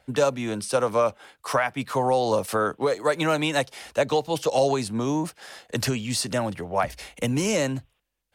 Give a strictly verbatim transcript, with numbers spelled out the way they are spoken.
W instead of a crappy Corolla for, right? You know what I mean? Like that goalpost will always move until you sit down with your wife. And then